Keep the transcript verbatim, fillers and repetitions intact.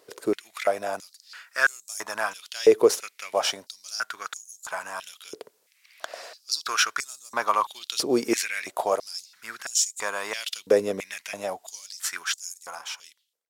küld Ukrajnának. Erről Biden elnök tájékoztatta a Washingtonba látogató ukrán elnököt. Az utolsó pillanatban megalakult az új izraeli kormány, miután sikerrel jártak Benjamin Netanyahu koalíciós tárgyalásai.